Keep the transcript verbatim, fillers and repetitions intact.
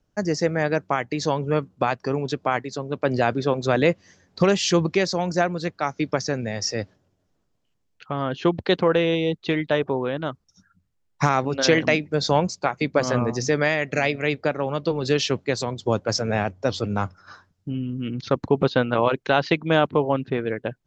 जैसे मैं अगर पार्टी सॉन्ग्स में बात करूं, मुझे पार्टी सॉन्ग में पंजाबी सॉन्ग्स वाले थोड़े शुभ के सॉन्ग्स यार मुझे काफी पसंद है ऐसे। हाँ, शुभ के थोड़े चिल टाइप हो गए ना। हाँ, वो चिल न- टाइप में सॉन्ग्स काफी पसंद है। हाँ। जैसे मैं ड्राइव ड्राइव कर रहा हूँ ना, तो मुझे शुभ के सॉन्ग्स बहुत पसंद है यार, तब सुनना। हम्म हम्म, सबको पसंद है। और क्लासिक में आपका कौन फेवरेट है?